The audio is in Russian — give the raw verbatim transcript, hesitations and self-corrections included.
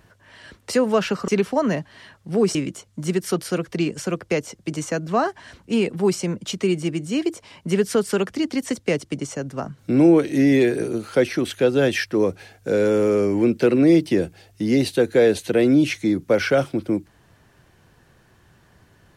Все в ваших телефоны восемь девятьсот сорок три сорок пять пятьдесят два и восемь четыре девять девять девятьсот сорок три тридцать пять пятьдесят два. Ну и хочу сказать, что э, в интернете есть такая страничка и по шахматам,